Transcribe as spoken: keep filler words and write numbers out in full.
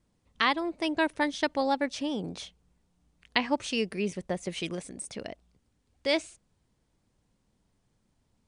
I don't think our friendship will ever change. I hope she agrees with us if she listens to it. This